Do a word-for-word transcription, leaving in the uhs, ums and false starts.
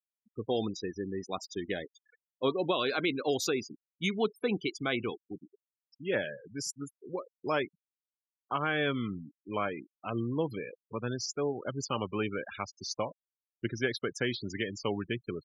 performances in these last two games. Well, I mean, all season. You would think it's made up, wouldn't you? Yeah, this, this what like I am like I love it, but then it's still every time I believe it, it has to stop because the expectations are getting so ridiculous